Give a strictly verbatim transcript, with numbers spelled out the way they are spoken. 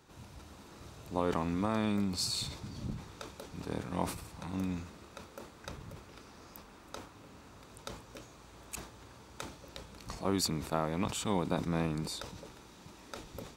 Light on mains, they're off on. Closing failure, I'm not sure what that means.